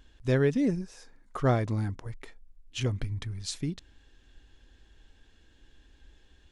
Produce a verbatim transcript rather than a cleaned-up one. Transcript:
"There it is!" cried Lampwick, jumping to his feet.